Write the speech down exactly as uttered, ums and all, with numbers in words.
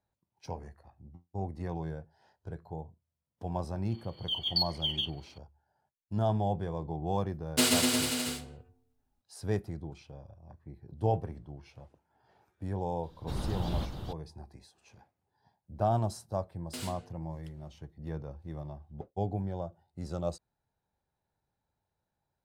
čovjeka. Bog djeluje preko pomazanika, preko pomazanih duša. Nama objava govori da je takvih svetih duša, takvih dobrih duša, bilo kroz cijelu našu povijest na tisuće. Danas takvima smatramo i našeg djeda Ivana Bogumila i za nas